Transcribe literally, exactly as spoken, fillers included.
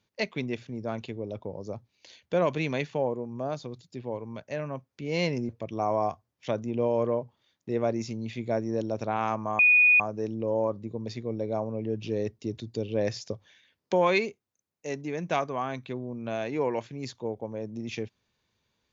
e quindi è finita anche quella cosa. Però prima i forum, soprattutto i forum, erano pieni di parlava fra di loro dei vari significati della trama, del lore, di come si collegavano gli oggetti e tutto il resto. Poi è diventato anche un, io lo finisco come dice